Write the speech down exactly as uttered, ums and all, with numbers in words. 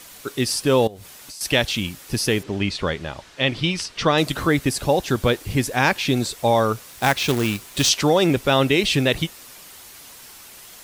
is still sketchy, to say the least, right now. And he's trying to create this culture, but his actions are actually destroying the foundation that he